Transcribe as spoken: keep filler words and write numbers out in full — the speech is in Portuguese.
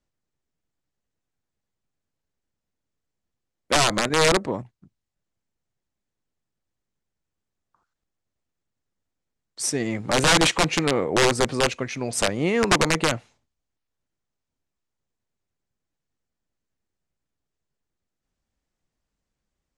Ah, maneiro, pô. Sim, mas aí eles continuam, os episódios continuam saindo, como é que é?